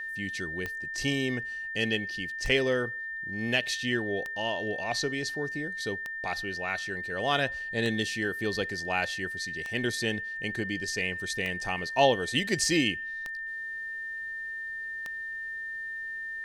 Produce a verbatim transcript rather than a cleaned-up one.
future with the team. And then Keith Taylor next year will uh, will also be his fourth year, so possibly his last year in Carolina. And then this year it feels like his last year for C J Henderson, and could be the same for Stan Thomas Oliver. So you could see